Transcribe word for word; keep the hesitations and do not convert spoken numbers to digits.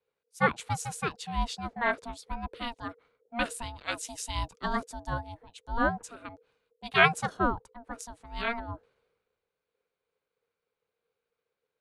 Such was the situation of matters when the pedlar, missing, as he said, a little doggy which belonged to him, began to halt and whistle for the animal.